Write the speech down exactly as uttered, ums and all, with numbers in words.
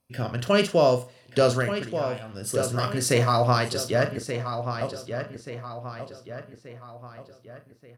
come. And twenty twelve does rank pretty high on this list. I'm not going to say how high just yet. You say how high just yet. You say how high just yet. You say how high just yet. You say